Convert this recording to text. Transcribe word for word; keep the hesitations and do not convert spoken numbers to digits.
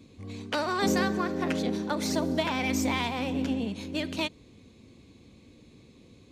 Oh, someone hurt you, oh so bad inside. You can't